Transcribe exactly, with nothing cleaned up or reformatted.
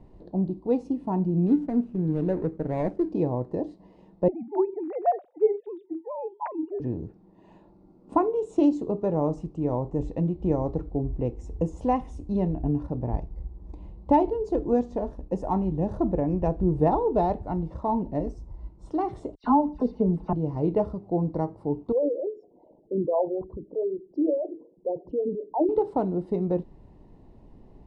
om die kwessie van die nie-funksionele operatieteaters by die Van die ses operatieteaters in die teaterkompleks is slegs een in gebruik. Tydens 'n oorsig is aan die lig gebring dat hoewel werk aan die gang is, slegs elf persent van die huidige kontrak voltooi is en daar word geprojekteer dat teen die einde van November